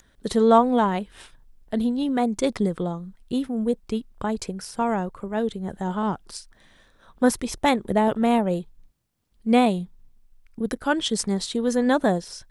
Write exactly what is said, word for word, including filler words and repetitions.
that a long life, and he knew men did live long, even with deep biting sorrow corroding at their hearts, must be spent without Mary, nay, with the consciousness she was another's,